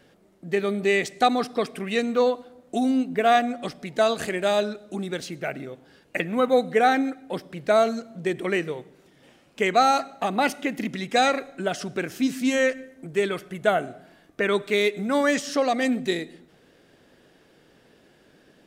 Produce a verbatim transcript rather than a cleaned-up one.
de donde estamos construyendo un gran hospital general universitario, el nuevo Gran Hospital de Toledo, que va a más que triplicar la superficie del hospital, pero que no es solamente